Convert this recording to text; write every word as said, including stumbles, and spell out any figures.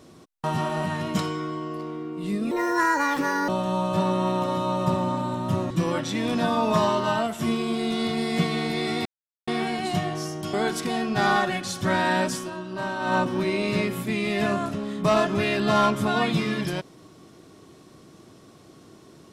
You know all our hopes, Lord, you know all our fears. Words cannot express the love we feel, but we long for you to